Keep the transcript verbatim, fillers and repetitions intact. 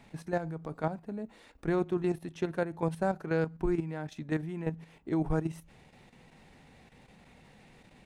îți leagă păcatele, preotul este cel care consacră pâinea și devine Euharist.